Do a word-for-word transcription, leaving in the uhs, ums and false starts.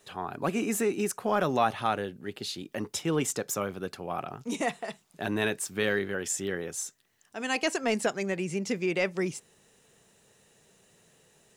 time. Like, he's, a, he's quite a lighthearted Rikishi until he steps over the Tawara. Yeah. And then it's very, very serious. I mean, I guess it means something that he's interviewed every